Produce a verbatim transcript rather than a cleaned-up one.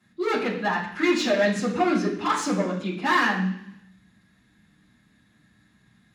Look at that creature and suppose it possible if you can.